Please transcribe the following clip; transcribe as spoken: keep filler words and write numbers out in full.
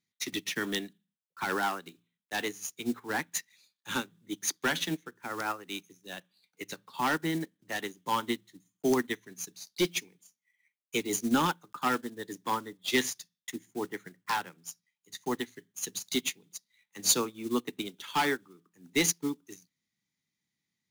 to determine chirality. That is incorrect. Uh, the expression for chirality is that it's a carbon that is bonded to four different substituents. It is not a carbon that is bonded just to four different atoms. It's four different substituents. And so you look at the entire group, and this group is